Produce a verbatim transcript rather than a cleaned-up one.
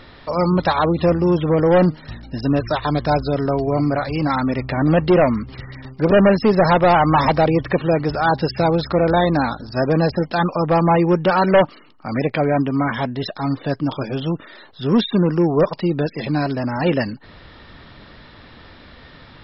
متعاويتلو زبلون زمص عمتات زلوهم رأينا أمريكان مديرهم قبل ملسي ذهبا مع حضر يتكفل جزءات الساوث كارولاينا زبنا سلطان أوباما يودع له أمريكا ويندما حدش أنفت نخحزو زوسن له وقتي بس إحنا لنا عيلن